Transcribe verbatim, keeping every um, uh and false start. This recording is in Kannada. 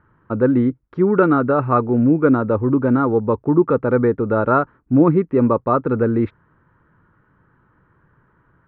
ಅದಲ್ಲಿ ಕಿವುಡನಾದ ಹಾಗೂ ಮೂಗನಾದ ಹುಡುಗನ ಒಬ್ಬ ಕುಡುಕ ತರಬೇತುದಾರ ಮೋಹಿತ್ ಎಂಬ ಪಾತ್ರದಲ್ಲಿ